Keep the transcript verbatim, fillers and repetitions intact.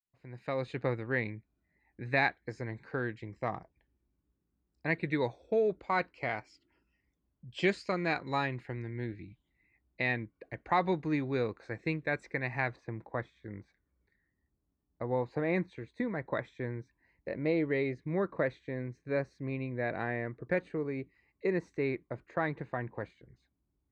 in the Fellowship of the Ring, that is an encouraging thought. And I could do a whole podcast just on that line from the movie. And I probably will, because I think that's going to have some questions. Well, some answers to my questions that may raise more questions, thus meaning that I am perpetually in a state of trying to find questions.